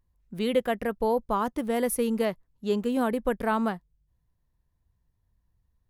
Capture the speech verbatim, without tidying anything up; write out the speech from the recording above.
வீடு கட்டறப்போ பாத்து வேல செய்யுங்க, எங்கேயும் அடிபட்டுறாம.